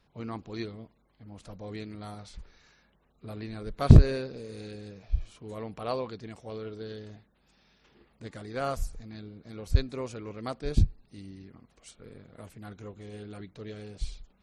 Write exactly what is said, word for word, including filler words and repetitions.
Hoy no han podido, ¿no? Hemos tapado bien las, las líneas de pase, eh, su balón parado, que tiene jugadores de, de calidad en, el, en los centros, en los remates, y bueno, pues, eh, al final creo que la victoria es,